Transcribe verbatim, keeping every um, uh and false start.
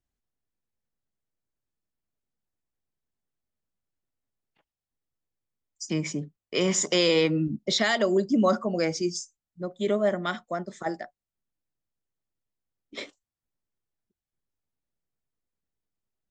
Sí, sí. Es, eh, ya lo último es como que decís, no quiero ver más cuánto falta.